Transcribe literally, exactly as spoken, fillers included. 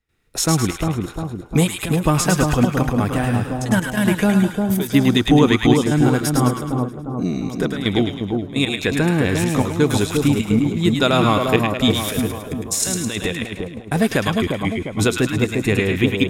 Sans vous les faire. Mais quand vous pensez à votre premier compte bancaire, dans le temps à l'école, vous faisiez vos dépôts avec vos scans dans la petite enveloppe. C'était bien beau. Mais avec le temps, ce compte-là vous a coûté des milliers de dollars en frais, puis une scène d'intérêt. Avec la banque Q, vous obtenez des intérêts élevés